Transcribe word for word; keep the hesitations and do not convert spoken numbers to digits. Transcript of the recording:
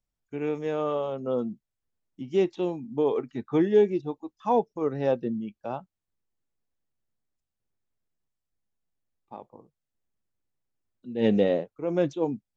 그러면은 이게 좀 뭐 이렇게 권력이 좋고 파워풀해야 됩니까? 파워. 네네. 그러면 좀